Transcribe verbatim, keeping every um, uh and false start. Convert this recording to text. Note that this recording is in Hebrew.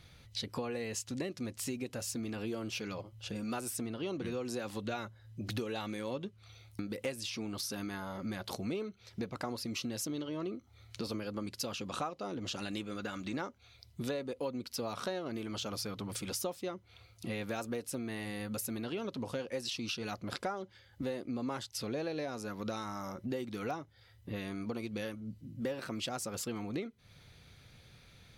שכל סטודנט מציג את הסמינריון שלו. שמה זה סמינריון? בגדול זה עבודה גדולה מאוד, באיזשהו נושא מה, מהתחומים. בפק"מ עושים שני סמינריונים, זאת אומרת במקצוע שבחרת, למשל אני במדע המדינה, ובעוד מקצוע אחר, אני למשל עושה אותו בפילוסופיה, ואז בעצם בסמינריון אתה בוחר איזושהי שאלת מחקר, וממש צולל אליה, זה עבודה די גדולה, בוא נגיד בערך חמישה עשר עשרים עמודים,